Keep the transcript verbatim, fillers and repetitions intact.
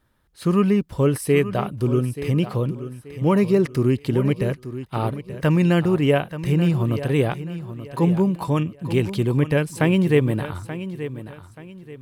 Suruli falls ᱥᱮ ᱫᱟᱜᱫᱩᱞᱩᱱ ᱛᱷᱮᱱᱤ ᱠᱷᱚᱱ ᱢᱚᱲᱮᱜᱮᱞ ᱛᱩᱨᱩᱭ ᱠᱤᱞᱳᱢᱤᱴᱟᱨ ᱟᱨ ᱛᱟᱢᱤᱞᱱᱟᱲᱩ ᱨᱮᱭᱟᱜ ᱛᱷᱮᱱᱤ ᱦᱚᱱᱚᱛ ᱨᱮᱭᱟᱜ ᱠᱩᱢᱵᱩᱢ ᱠᱷᱚᱱ ᱜᱮᱞ ᱠᱤᱞᱳᱢᱤᱴᱟᱨ ᱥᱟᱸᱜᱤᱧ ᱨᱮ ᱢᱮᱱᱟᱜᱼᱟ ᱾